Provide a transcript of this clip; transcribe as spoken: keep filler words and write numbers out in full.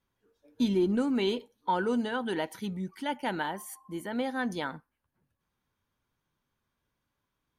Il est nommé en l'honneur de la tribu Clackamas des Amérindiens.